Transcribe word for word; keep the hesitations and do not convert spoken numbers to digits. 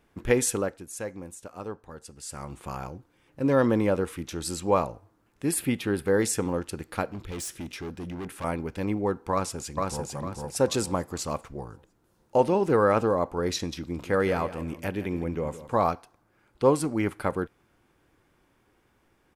compare selected segments to other parts of a sound file, and there are many other features as well. This feature is very similar to the cut and paste feature that you would find with any word processing, processing program, such as Microsoft Word. Although there are other operations you can carry out in the editing window of Prot, those that we have covered